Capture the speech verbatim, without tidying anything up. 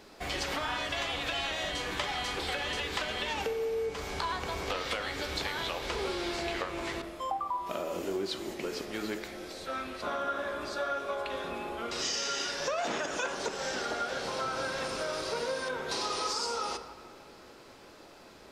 very good teams off. Thank you very much. Uh, Lewis will play some music. Sometimes I look in